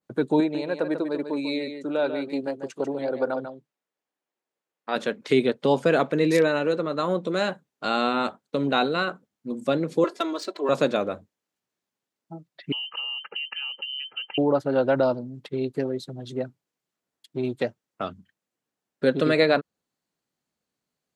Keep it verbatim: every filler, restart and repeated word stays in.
पे कोई नहीं है ना, तभी तो मेरे को ये चुला गई कि मैं कुछ करूं यार, बनाऊं। अच्छा ठीक है, तो फिर अपने लिए बना रहे हो तो मैं बताऊं तुम्हें, आ, तुम डालना वन फोर्थ चम्मच से थोड़ा सा ज्यादा। थोड़ा सा ज्यादा डालूंगा, ठीक है भाई, समझ गया। ठीक है। हाँ, फिर तुम्हें क्या करना,